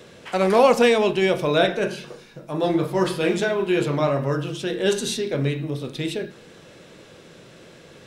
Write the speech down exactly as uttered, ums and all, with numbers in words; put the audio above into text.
And another thing I will do if elected, among the first things I will do as a matter of urgency, is to seek a meeting with the Taoiseach.